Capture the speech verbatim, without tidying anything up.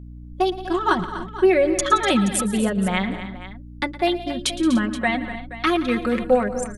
"Thank God, we're in time," said the young man. "And thank you too, my friend, and your good horse.